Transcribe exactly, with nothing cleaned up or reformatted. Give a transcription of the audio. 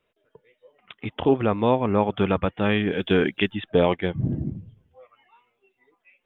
Il trouve la mort lors de la bataille de Gettysburg.